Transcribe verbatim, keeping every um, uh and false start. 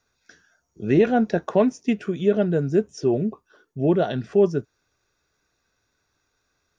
Während der konstituierenden Sitzung wurde ein Vorsitzender